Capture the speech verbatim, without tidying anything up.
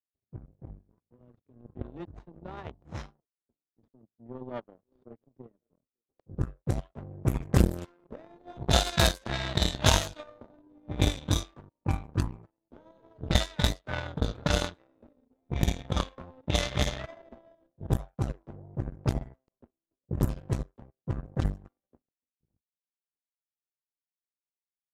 Well, it's going to be lit tonight. This one's from your lover, Cirky Dancer.